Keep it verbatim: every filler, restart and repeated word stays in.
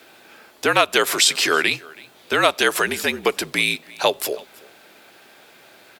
They're not there for security. They're not there for anything but to be helpful.